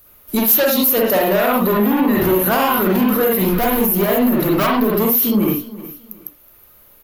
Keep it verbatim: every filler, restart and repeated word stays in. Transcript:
Il s'agissait alors de l'une des rares librairies parisiennes de bande dessinée.